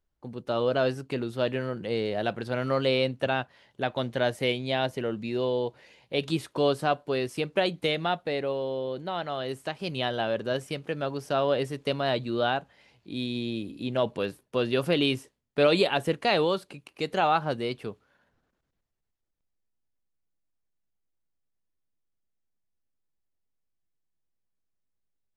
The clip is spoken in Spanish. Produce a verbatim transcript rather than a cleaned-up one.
computadora, a veces que el usuario, no- eh, a la persona no le entra la contraseña, se le olvidó X cosa, pues siempre hay tema, pero no, no, está genial, la verdad, siempre me ha gustado ese tema de ayudar y, y no, pues, pues yo feliz. Pero oye, acerca de vos, ¿qué, qué trabajas de hecho?